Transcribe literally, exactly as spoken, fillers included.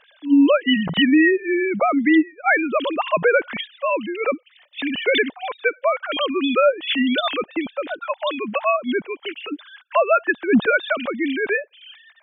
bununla ilgili ben bir aynı zamanda haber akışı sağlıyorum. Şimdi şöyle bir konsept var kanalında, şeyini anlatayım sana, kafanda daha net otursun. Pazartesi ve çarşamba günleri